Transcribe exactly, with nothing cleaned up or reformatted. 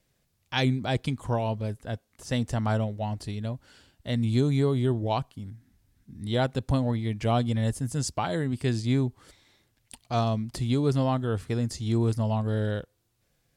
I I can crawl, but at the same time I don't want to, you know. And you you you're walking. You're at the point where you're jogging, and it's it's inspiring because you, um, to you is no longer a feeling. To you is no longer